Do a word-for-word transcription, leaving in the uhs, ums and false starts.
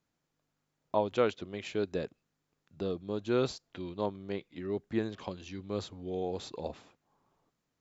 our job is to make sure that the mergers do not make European consumers worse off